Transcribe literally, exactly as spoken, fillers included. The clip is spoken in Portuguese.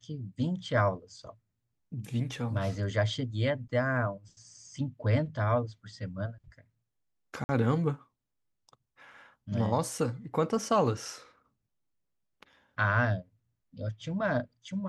que vinte aulas só. vinte aulas. Mas eu já cheguei a dar uns cinquenta aulas por semana, cara. Caramba. É. Nossa, e quantas salas? Ah, eu tinha uma, tinha uma